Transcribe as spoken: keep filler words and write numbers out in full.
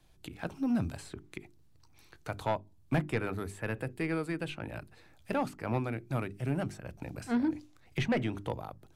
ki. Hát mondom, nem vesszük ki. Tehát ha megkérdezed, hogy szeretett téged az édesanyád, erre azt kell mondani, hogy, na, hogy erről nem szeretnék beszélni. Uh-huh. És megyünk tovább.